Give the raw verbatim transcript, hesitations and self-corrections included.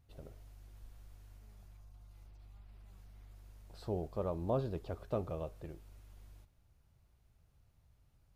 来たな。そうからマジで客単価上がってる。